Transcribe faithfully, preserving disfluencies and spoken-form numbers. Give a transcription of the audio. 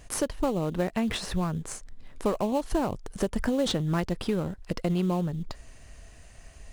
that followed were anxious ones, for all felt that a collision might occur at any moment.